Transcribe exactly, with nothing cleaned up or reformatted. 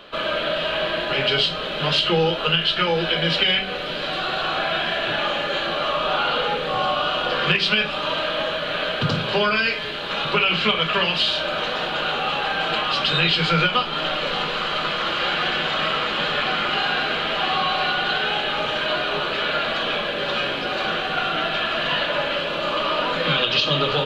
Rangers must score the next goal in this game. Naismith, Borne, Willow flung across. It's tenacious as ever. Well, I just wonder what